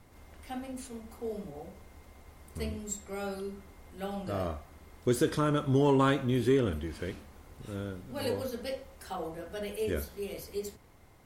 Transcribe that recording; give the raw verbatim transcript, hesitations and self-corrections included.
Coming from Cornwall, things mm. grow longer. Ah. Was the climate more like New Zealand, do you think? Uh, well, or... it was a bit colder, but it is, yeah. yes, it's